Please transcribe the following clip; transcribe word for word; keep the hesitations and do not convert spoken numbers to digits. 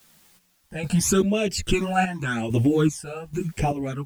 Thank you so much, Ken Landau, the voice of the Colorado